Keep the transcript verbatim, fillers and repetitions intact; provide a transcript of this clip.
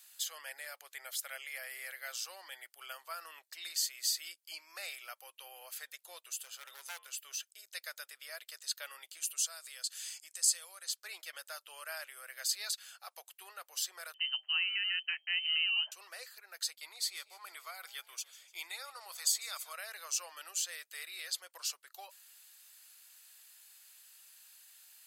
Σωμενέ από την Αυστραλία, οι εργαζόμενοι που λαμβάνουν κλήσεις ή email από το αφεντικό τους, τους εργοδότες τους, είτε κατά τη διάρκεια της κανονικής τους άδειας, είτε σε ώρες πριν και μετά το ωράριο εργασίας, αποκτούν από σήμερα μέχρι να ξεκινήσει η επόμενη βάρδια τους. Η νέα νομοθεσία αφορά εργαζόμενους σε εταιρείες με προσωπικό